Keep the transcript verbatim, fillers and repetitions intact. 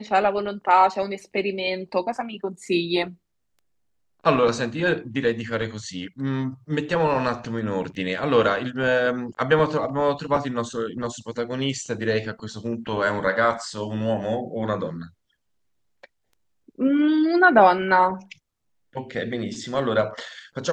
c'è la volontà, c'è un esperimento, cosa mi consigli? Allora, senti, io direi di fare così. Mm, mettiamolo un attimo in ordine. Allora, il, ehm, abbiamo, tro- abbiamo trovato il nostro, il nostro protagonista, direi che a questo punto è un ragazzo, un uomo o una donna. Mm, una donna. Ok, benissimo. Allora, facciamo